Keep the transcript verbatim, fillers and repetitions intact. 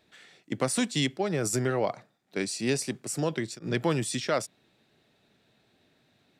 И, по сути, Япония замерла. То есть, если посмотрите на Японию сейчас,